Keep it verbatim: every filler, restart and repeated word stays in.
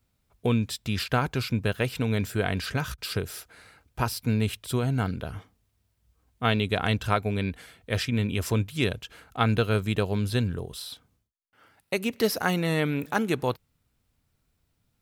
Und die statischen Berechnungen für ein Schlachtschiff passten nicht zueinander. Einige Eintragungen erschienen ihr fundiert, andere wiederum sinnlos. Ergibt es ein Angebot